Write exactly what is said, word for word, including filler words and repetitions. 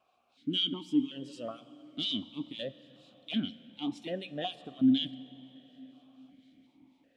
No, don't see glasses are out. Oh, okay. Yeah, outstanding match on the match.